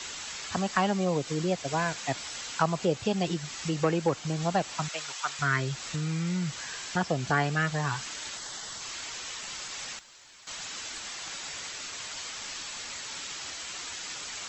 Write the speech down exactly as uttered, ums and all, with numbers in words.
ทำคล้ายๆโรมิโอกับจูเลียตแต่ว่าแบบเอามาเปรียบเทียบในอีกอีกบริบทนึงว่าแบบความเป็นกับความตายอืมน่าสนใจมากเลยค่ะ